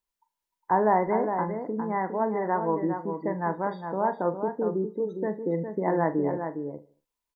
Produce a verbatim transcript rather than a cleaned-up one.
Hala ere, antzina hegoalderago bizi zen arrastoak aurkitu dituzte zientzialariek.